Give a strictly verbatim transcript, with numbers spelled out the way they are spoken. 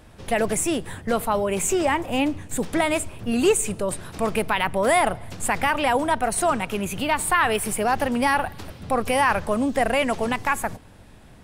Claro que sí, lo favorecían en sus planes ilícitos, porque para poder sacarle a una persona que ni siquiera sabe si se va a terminar por quedar con un terreno, con una casa,